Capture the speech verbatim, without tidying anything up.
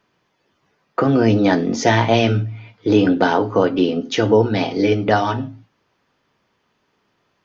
Có người nhận ra em liền bảo gọi điện cho bố mẹ lên đón